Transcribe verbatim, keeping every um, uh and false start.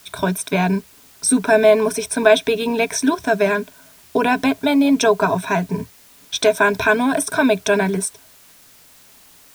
gekreuzt werden. Superman muss sich zum Beispiel gegen Lex Luthor wehren oder Batman den Joker aufhalten. Stefan Pannor ist Comic-Journalist.